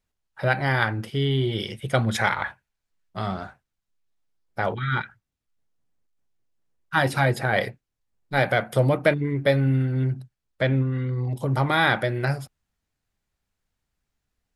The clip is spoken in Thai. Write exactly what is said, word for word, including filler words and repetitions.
พนักงานที่ที่กัมพูชาอ่าแต่ว่าใช่ใช่ใช่ได้แบบสมมติเป็นเป็นเป็นคนพม่าเป็นนัก